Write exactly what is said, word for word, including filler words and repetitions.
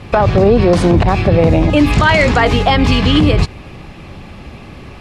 Outrageous and captivating. Inspired by the M T V hit